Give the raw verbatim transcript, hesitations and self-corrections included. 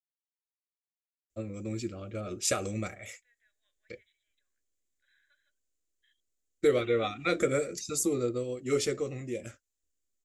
当什么东西，然后就要下楼买，对吧？对吧？那可能吃素的都有些共同点。